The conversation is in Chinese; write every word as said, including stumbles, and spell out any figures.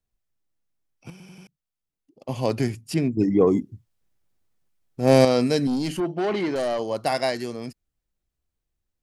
哦，对，镜子有一，呃，那你一说玻璃的，我大概就能